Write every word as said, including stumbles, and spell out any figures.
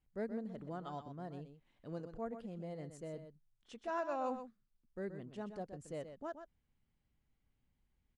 Bergman had won all the money, and when the porter came in and said, "Chicago," Bergman jumped up and said, "What?"